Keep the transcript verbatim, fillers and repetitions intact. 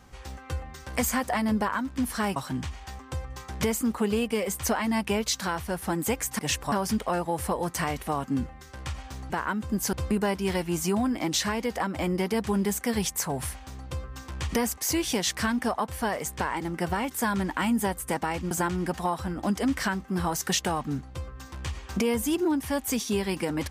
Es hat einen Beamten freigesprochen. Dessen Kollege ist zu einer Geldstrafe von sechstausend Euro verurteilt worden. Beamten zu über die Revision entscheidet am Ende der Bundesgerichtshof. Das psychisch kranke Opfer ist bei einem gewaltsamen Einsatz der beiden zusammengebrochen und im Krankenhaus gestorben. Der siebenundvierzigjährige mit